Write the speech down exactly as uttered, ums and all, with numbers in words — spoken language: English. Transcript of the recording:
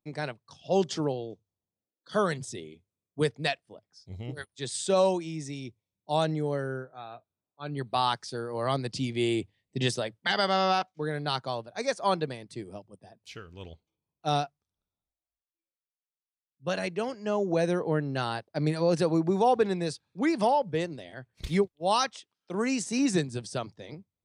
kind of cultural currency with Netflix. Mm-hmm. Where it's just so easy on your uh, on your box or, or on the T V to just like, bah, bah, bah, bah, we're going to knock all of it. I guess on demand too help with that. Sure, a little. Uh, but I don't know whether or not, I mean, we've all been in this, we've all been there. You watch three seasons of something